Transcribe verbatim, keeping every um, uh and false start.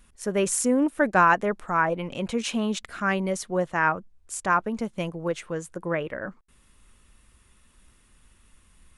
So they soon forgot their pride and interchanged kindness without stopping to think which was the greater.